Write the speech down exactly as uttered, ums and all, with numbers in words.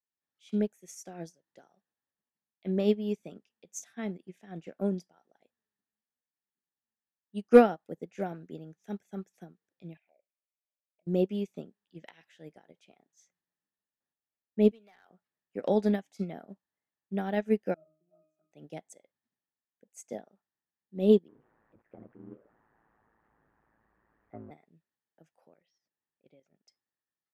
She makes the stars look dull. And maybe you think it's time that you found your own spotlight. You grow up with a drum beating thump, thump, thump in your head. And maybe you think you've actually got a chance. Maybe now you're old enough to know not every girl who wants something gets it. But still, maybe it's going to be you. And then, of course, it isn't.